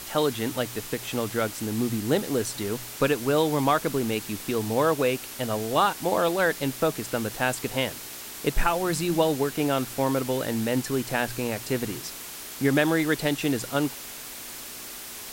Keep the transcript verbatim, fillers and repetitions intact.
intelligent like the fictional drugs in the movie Limitless do, but it will remarkably make you feel more awake and a lot more alert and focused on the task at hand. It powers you while working on formidable and mentally tasking activities. Your memory retention is un-